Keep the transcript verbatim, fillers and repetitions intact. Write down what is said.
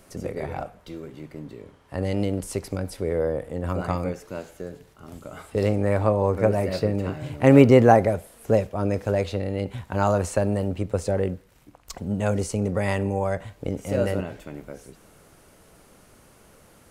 to figure out. Do what you can do. And then in six months we were in Hong Kong. First class to Hong Kong. Fitting the whole first collection. And, and we did like a flip on the collection, and, it, and all of a sudden then people started noticing the brand more. I mean, Sales and then, went up twenty-five percent.